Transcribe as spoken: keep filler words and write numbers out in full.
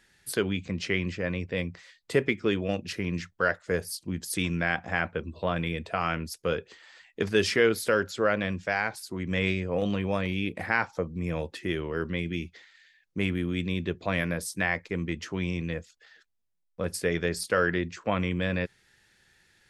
so we can change anything. Typically won't change breakfast. We've seen that happen plenty of times, but if the show starts running fast, we may only want to eat half of meal two, or maybe maybe we need to plan a snack in between. If, let's say, they started twenty minutes